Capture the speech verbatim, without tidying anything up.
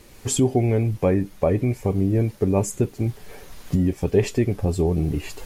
Durchsuchungen bei beiden Familien belasteten die verdächtigen Personen nicht.